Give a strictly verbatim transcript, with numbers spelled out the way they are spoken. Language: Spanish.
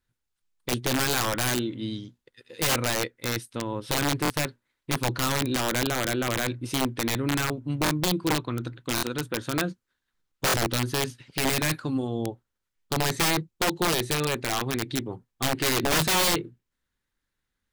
el tema laboral y erra- esto, solamente estar enfocado en laboral, laboral, laboral y sin tener una- un buen vínculo con, otra- con las otras personas, pues entonces genera como, como ese poco deseo de trabajo en equipo. Aunque no se